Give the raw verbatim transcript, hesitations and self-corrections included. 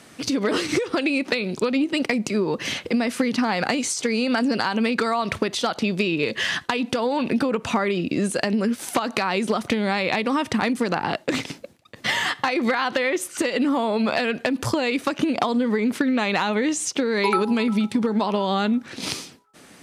YouTuber? Like, what do you think? What do you think I do in my free time? I stream as an anime girl on twitch dot t v. I don't go to parties and like fuck guys left and right. I don't have time for that. I'd rather sit in home and, and play fucking Elden Ring for nine hours straight with my VTuber model on.